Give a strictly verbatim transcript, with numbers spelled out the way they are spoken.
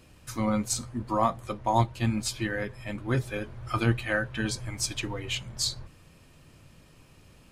Influence brought the Balkan spirit and with it, other characters and situations.